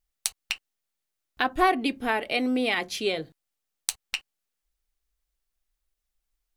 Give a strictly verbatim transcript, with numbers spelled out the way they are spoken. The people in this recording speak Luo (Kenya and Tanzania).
Apar dipar en mia achiel.